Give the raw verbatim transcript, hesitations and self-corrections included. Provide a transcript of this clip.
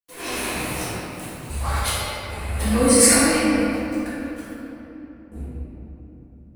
The noise is coming.